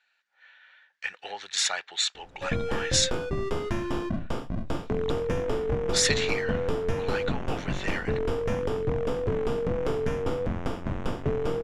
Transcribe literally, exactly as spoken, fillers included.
And all the disciples spoke likewise. Sit here while I go over there and